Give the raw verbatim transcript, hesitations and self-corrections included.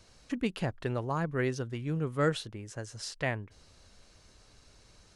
should be kept in the libraries of the universities as a standard.